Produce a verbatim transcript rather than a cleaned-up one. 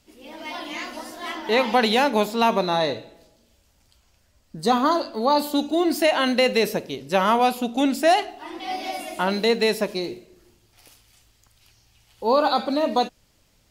एक बढ़िया घोंसला बनाए जहां वह सुकून से अंडे दे सके, जहां वह सुकून से अंडे दे सके और अपने